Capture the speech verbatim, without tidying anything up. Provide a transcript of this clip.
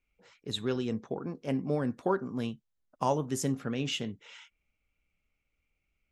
is really important. And more importantly, all of this information